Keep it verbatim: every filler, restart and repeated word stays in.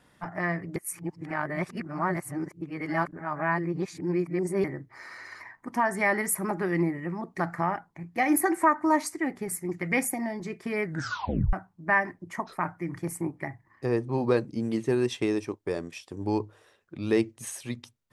Destekliğe gibi maalesef gelirlerle geçimimize yerim. Bu tarz yerleri sana da öneririm mutlaka. Ya insanı farklılaştırıyor kesinlikle. Beş sene önceki ben çok farklıyım kesinlikle. Evet, bu ben İngiltere'de şeyi de çok beğenmiştim. Bu Lake District